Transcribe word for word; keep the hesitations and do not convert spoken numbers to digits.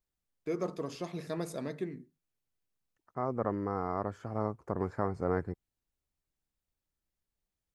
تقدر ترشح لي خمس اماكن؟ اقدر اما ارشح لك اكتر من خمس اماكن.